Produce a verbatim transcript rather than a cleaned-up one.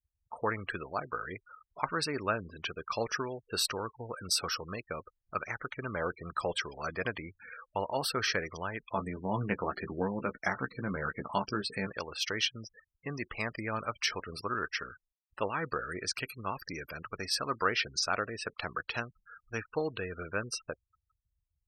According to the library, offers a lens into the cultural, historical, and social makeup of African American cultural identity, while also shedding light on the long-neglected world of African American authors and illustrations in the pantheon of children's literature. The library is kicking off the event with a celebration Saturday, September tenth, with a full day of events that